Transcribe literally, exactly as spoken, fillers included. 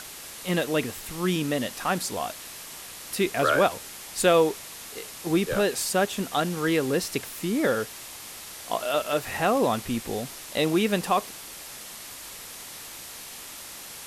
in a, like a three minute time slot too, as right. well. So we yeah. put such an unrealistic fear of hell on people. And we even talked